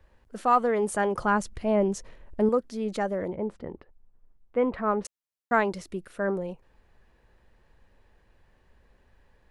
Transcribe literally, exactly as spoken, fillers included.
The father and son clasped hands and looked at each other an instant. Then Tom, trying to speak firmly,